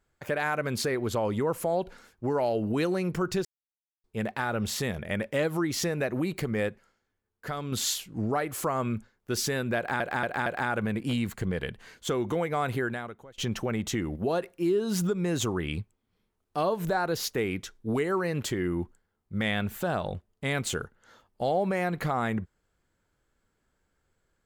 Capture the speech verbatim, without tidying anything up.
at Adam and say it was all your fault. We're all willing participants in Adam's sin. And every sin that we commit comes right from the sin that at, at, at Adam and Eve committed. So going on here now to question twenty-two. What is the misery of that estate whereinto man fell? Answer. All mankind